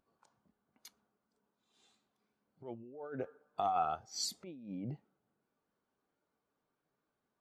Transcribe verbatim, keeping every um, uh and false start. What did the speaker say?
reward uh, speed